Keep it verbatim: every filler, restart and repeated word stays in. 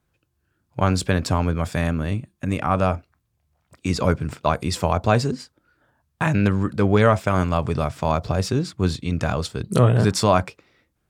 One, spending time with my family, and the other is open, like, is fireplaces. And the the where I fell in love with like fireplaces was in Daylesford. Oh, yeah. 'Cause it's like